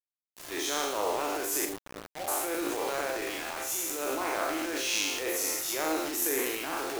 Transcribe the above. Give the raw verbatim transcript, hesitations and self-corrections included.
Deja la o altă secundă. Astfel, votarea devine pasivă, mai rapidă și esențial este eliminată